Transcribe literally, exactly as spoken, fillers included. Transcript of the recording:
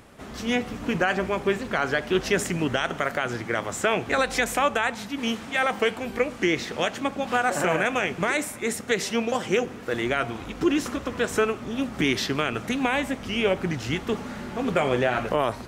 tinha que cuidar de alguma coisa em casa, já que eu tinha se mudado para a casa de gravação e ela tinha saudade de mim. E ela foi comprar um peixe. Ótima comparação, né, mãe? Mas esse peixinho morreu, tá ligado? E por isso que eu tô pensando em um peixe, mano. Tem mais aqui, eu acredito. Vamos dar uma olhada. Ó,